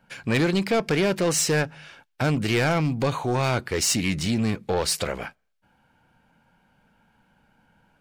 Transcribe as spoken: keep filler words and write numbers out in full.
Наверняка прятался Андриам Бахуака середины острова.